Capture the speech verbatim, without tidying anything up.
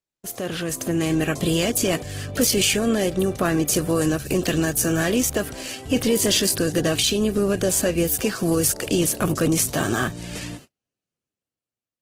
Торжественное мероприятие, посвященное Дню памяти воинов-интернационалистов и тридцать шестой годовщине вывода советских войск из Афганистана.